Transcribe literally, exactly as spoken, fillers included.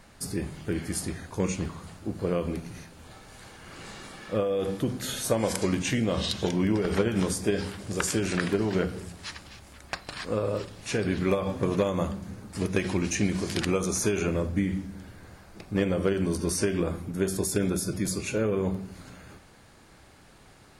pri tistih končnih uporabnikih. Tudi sama količina povojuje vrednost te zasežene droge. Če bi bila prodana v tej količini, kot je bila zasežena, bi njena vrednost dosegla dvesto sedemdeset tisoč evrov.